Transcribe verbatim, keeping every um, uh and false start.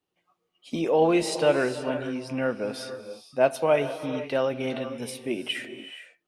He always stutters when he's nervous. That's why he delegated the speech.